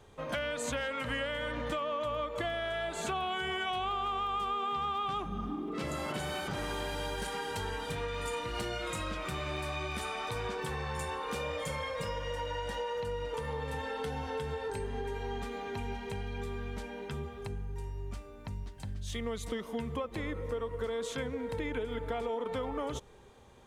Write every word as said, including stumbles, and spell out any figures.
Es el viento que soy yo. Si no estoy junto a ti, pero crees sentir el calor de unos